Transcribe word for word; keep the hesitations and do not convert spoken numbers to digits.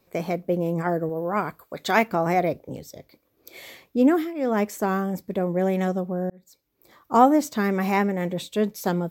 the head banging heart will rock, which I call headache music. You know how you like songs but don't really know the words? All this time I haven't understood some of